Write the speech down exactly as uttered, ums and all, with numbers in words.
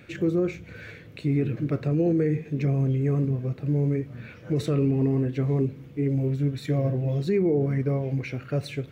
گذاشت که به تمام جهانیان و به تمام مسلمانان جهان این موضوع بسیار واضح و اویدا و مشخص شد.